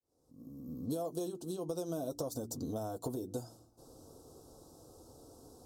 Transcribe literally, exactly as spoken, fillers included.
vi, har, vi, har gjort, vi jobbade med ett avsnitt med covid.